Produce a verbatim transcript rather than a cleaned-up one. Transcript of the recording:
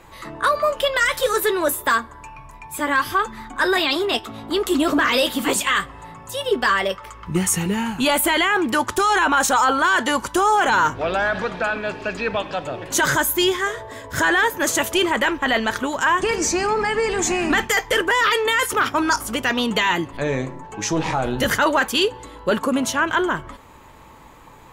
أو ممكن معك أذن وسطى. صراحة الله يعينك، يمكن يغمى عليكي فجأة، ديري بالك. يا سلام يا سلام دكتورة، ما شاء الله دكتورة. ولا بد أن نستجيب القدر. شخصتيها؟ خلاص نشفتي لها دمها للمخلوقة؟ كل شيء وما بيله شيء. ما تلات ارباع الناس معهم نقص فيتامين د. ايه وشو الحل؟ تتخوتي؟ ولكم إن شاء الله.